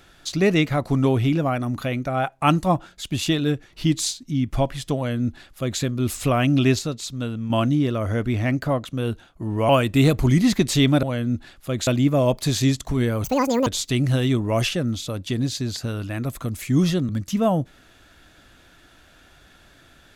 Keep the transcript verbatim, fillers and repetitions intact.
slet ikke har kunnet nå hele vejen omkring. Der er andre specielle hits i pophistorien, for eksempel Flying Lizards med Money, eller Herbie Hancocks med Rock. Og i det her politiske tema, for eksempel lige var op til sidst, kunne jeg jo også nævne, at Sting havde jo Russians, og Genesis havde Land of Confusion, men de var jo